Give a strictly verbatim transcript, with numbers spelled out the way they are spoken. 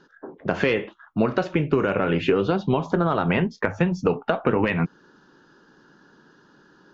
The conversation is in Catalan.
De fet, moltes pintures religioses mostren elements que sens dubte provenen